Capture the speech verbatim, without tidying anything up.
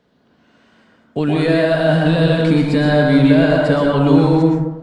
قل يا أهل الكتاب لا تغلوا